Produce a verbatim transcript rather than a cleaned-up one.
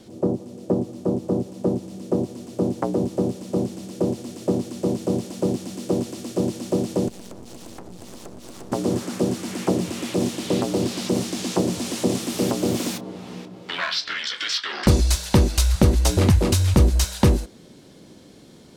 Last days of disco.